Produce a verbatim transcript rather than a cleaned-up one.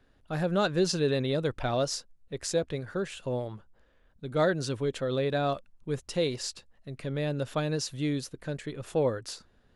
I have not visited any other palace, excepting Hirschholm, the gardens of which are laid out with taste and command the finest views the country affords.